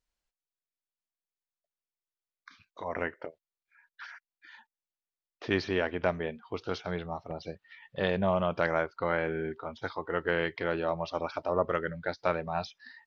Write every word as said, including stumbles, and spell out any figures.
Correcto. Sí, sí, aquí también, justo esa misma frase. Eh, no, no, te agradezco el consejo, creo que, que lo llevamos a rajatabla, pero que nunca está de más